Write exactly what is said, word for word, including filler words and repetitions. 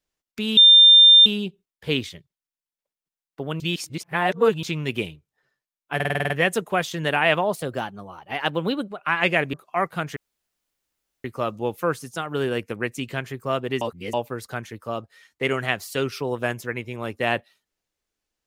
be patient. But when he's watching the game, I, that's a question that I have also gotten a lot. I, I when we would, I, I got to be our country club. Well, first, it's not really like the ritzy country club. It is golfers country club. They don't have social events or anything like that.